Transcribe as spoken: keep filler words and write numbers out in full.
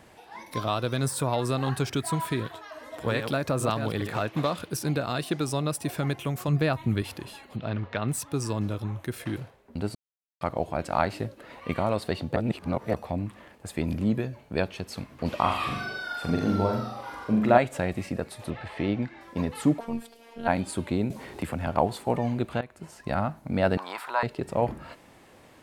Gerade wenn es zu Hause an Unterstützung fehlt. Projektleiter Samuel Kaltenbach ist in der Arche besonders die Vermittlung von Werten wichtig und einem ganz besonderen Gefühl. Und das ist auch als Arche, egal aus welchem Band ich herkomme, dass wir ihnen Liebe, Wertschätzung und Achtung vermitteln wollen, um gleichzeitig sie dazu zu befähigen, in eine Zukunft reinzugehen, die von Herausforderungen geprägt ist, ja, mehr denn je vielleicht jetzt auch,